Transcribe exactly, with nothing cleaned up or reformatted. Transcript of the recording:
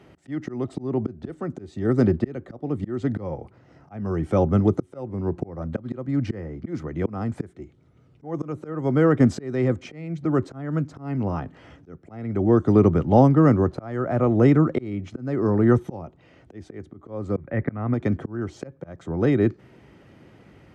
The future looks a little bit different this year than it did a couple of years ago. I'm Murray Feldman with the Feldman Report on W W J News Radio nine fifty. More than a third of Americans say they have changed the retirement timeline. They're planning to work a little bit longer and retire at a later age than they earlier thought. They say it's because of economic and career setbacks related